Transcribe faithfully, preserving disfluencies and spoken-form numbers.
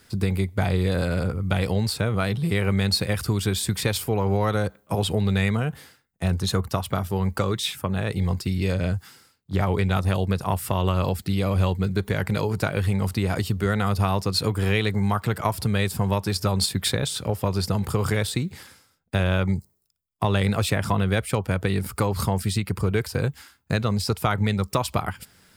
Denk ik bij, uh, bij ons. Hè. Wij leren mensen echt hoe ze succesvoller worden als ondernemer. En het is ook tastbaar voor een coach. Van hè, iemand die uh, jou inderdaad helpt met afvallen. Of die jou helpt met beperkende overtuiging. Of die je uit je burn-out haalt. Dat is ook redelijk makkelijk af te meten van wat is dan succes. Of wat is dan progressie. Um, alleen als jij gewoon een webshop hebt en je verkoopt gewoon fysieke producten. Hè, dan is dat vaak minder tastbaar.